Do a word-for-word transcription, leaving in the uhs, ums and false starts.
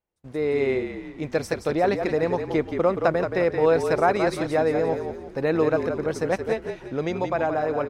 de intersectoriales que tenemos que prontamente poder cerrar, y eso ya debemos tenerlo durante el primer semestre. Lo mismo para la de igual